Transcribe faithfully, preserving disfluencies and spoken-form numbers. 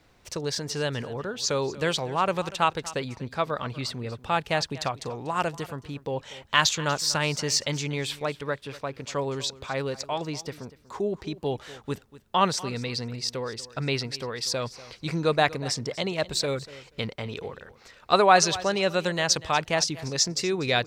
to listen to them in order. So there's a lot of other topics that you can cover on Houston We Have a Podcast. We talk to a lot of different people, astronauts, scientists, engineers, flight directors, flight controllers, pilots, all these different cool people with honestly amazing stories, amazing stories. So you can go back and listen to any episode in any order. Otherwise, there's plenty of other NASA podcasts you can listen to. We got